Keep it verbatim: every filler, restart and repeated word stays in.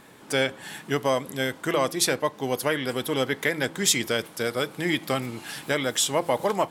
Juba külad ise pakuvad välja või tuleb ikka enne küsida, et nüüd on jälle üks vaba kolmapäev.